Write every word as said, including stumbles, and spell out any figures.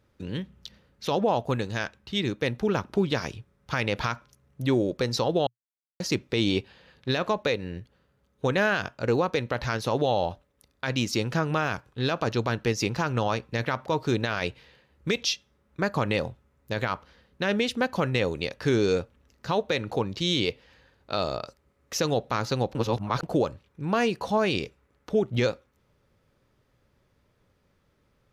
สวคนหนึ่งฮะที่ถือเป็นผู้หลักผู้ใหญ่ภายในพรรคอยู่เป็นสวสิบปีแล้วก็เป็นหัวหน้าหรือว่าเป็นประธานสวอดีตเสียงข้างมากแล้วปัจจุบันเป็นเสียงข้างน้อยนะครับก็คือนายมิชแมคคอนเนลนะครับนายมิชแมคคอนเนลเนี่ยคือเขาเป็นคนที่สงบปากสงบหัวสมักควรไม่ค่อยพูดเยอะ